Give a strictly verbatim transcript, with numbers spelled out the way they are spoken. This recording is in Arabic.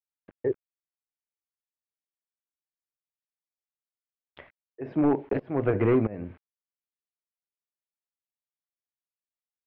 اسمه اسمه ذا جراي مان.